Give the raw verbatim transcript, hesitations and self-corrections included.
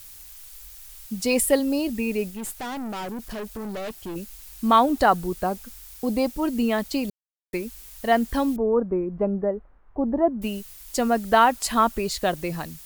ਜੈਸਲਮੇਰ ਦੇ ਰੇਗਿਸਤਾਨ ਮਾਰੂਥਲ ਤੋਂ ਲੈ ਕੇ ਮਾਊਂਟ ਆਬੂ ਤੱਕ, ਉਦੈਪੁਰ ਦੀਆਂ ਝੀਲਾਂ ਅਤੇ ਰਣਥੰਭੌਰ ਦੇ ਜੰਗਲ ਕੁਦਰਤ ਦੀ ਚਮਕਦਾਰ ਛਾਂ ਪੇਸ਼ ਕਰਦੇ ਹਨ।